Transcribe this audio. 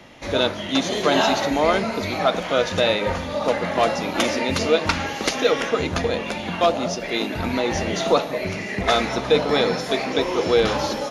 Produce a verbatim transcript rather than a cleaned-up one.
Gonna use the frenzies tomorrow because we've had the first day of proper fighting, easing into it. Still pretty quick. Buggies have been amazing as well. Um, the big wheels, big Bigfoot wheels.